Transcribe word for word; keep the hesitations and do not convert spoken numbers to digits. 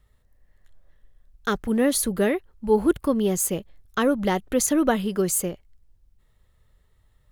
আপোনাৰ ছুগাৰ বহুত কমি আছে আৰু ব্লাড প্ৰেছাৰো বাঢ়ি গৈছে।